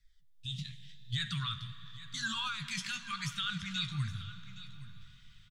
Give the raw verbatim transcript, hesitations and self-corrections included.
ٹھیک ہے، یہ توڑا تو یہ لا ہے کس کا؟ پاکستان پینل کوڈ کا۔